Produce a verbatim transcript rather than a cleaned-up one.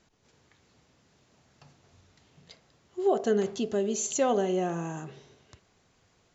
вот она типа веселая